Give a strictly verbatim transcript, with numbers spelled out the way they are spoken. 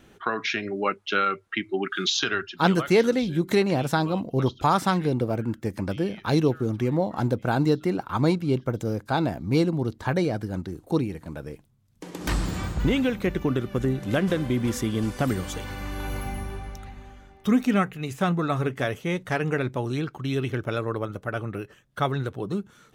அந்த தேர்தலை யுக்ரைனிய அரசாங்கம் ஒரு பாசாங்கு என்று வர்ணித்திருக்கின்றது. ஐரோப்பிய ஒன்றியமோ அந்த பிராந்தியத்தில் அமைதி ஏற்படுத்துவதற்கான மேலும் ஒரு தடை அது என்று கூறியிருக்கின்றது. நீங்கள் கேட்டுக்கொண்டிருப்பது லண்டன் பிபிசியின் தமிழோசை. துருக்கி நாட்டின் இஸ்தான்புல் நகருக்கு அருகே கருங்கடல் பகுதியில் குடியேறிகள் பலரோடு வந்த படகொன்று கவிழ்ந்த போது